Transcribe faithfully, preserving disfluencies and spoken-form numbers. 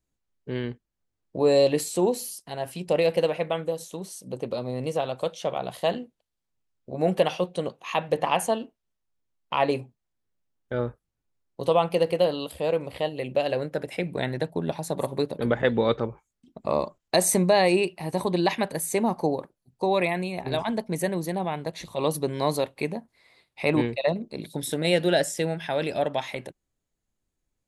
امم. وللصوص انا في طريقه كده بحب اعمل بيها الصوص، بتبقى مايونيز على كاتشب على خل، وممكن احط ن- حبه عسل عليهم. اه. وطبعا كده كده الخيار المخلل بقى لو انت بتحبه، يعني ده كله حسب انا رغبتك. بحبه اه طبعا. اه قسم بقى ايه، هتاخد اللحمه تقسمها كور كور، يعني لو امم. عندك ميزان وزنها، ما عندكش خلاص بالنظر كده. حلو امم. الكلام. ال خمسمية دول قسمهم حوالي اربع حتت.